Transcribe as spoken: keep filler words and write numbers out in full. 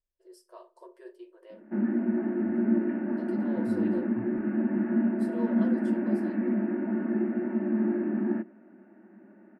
ですか、コンピューティングで。だけど、そういうの、それをある中華さんに